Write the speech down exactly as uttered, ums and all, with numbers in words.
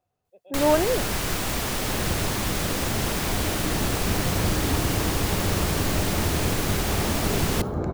ลุ้น